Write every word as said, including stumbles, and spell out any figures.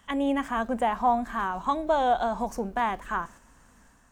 อันนี้นะคะกุญแจห้องค่ะห้องเบอร์เอ่อหกศูนย์แปดค่ะ